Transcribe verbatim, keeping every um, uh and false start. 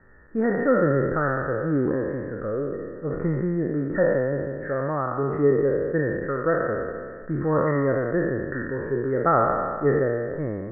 He had chosen time for a few minutes of conveniently catching Charlotte when she had just finished her breakfast, before any other business people should be about, if any came.